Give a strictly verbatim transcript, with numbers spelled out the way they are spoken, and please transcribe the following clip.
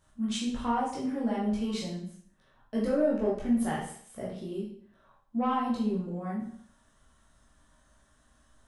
When she paused in her lamentations, "Adorable princess," said he, "why do you mourn?"